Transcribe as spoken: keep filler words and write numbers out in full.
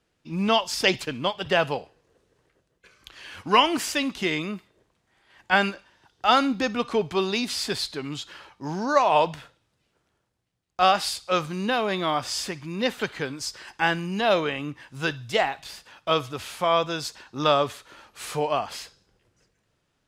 not Satan, not the devil. Wrong thinking and unbiblical belief systems rob us of knowing our significance and knowing the depth of the Father's love for us.